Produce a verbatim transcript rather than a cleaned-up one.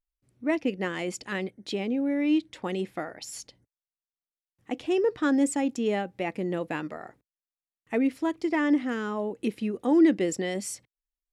recognized on January twenty-first. I came upon this idea back in November. I reflected on how, if you own a business,